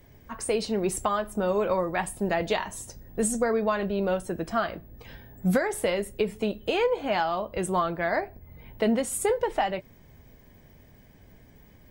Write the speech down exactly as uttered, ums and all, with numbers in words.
relaxation response mode or rest and digest. This is where we want to be most of the time. Versus if the inhale is longer, then the sympathetic